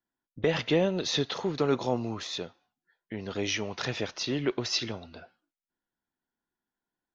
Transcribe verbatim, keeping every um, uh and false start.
Bergen se trouve dans le Grand Moose, une région très fertile aux Sealand.